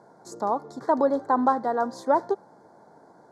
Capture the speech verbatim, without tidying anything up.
store, kita boleh tambah dalam seratus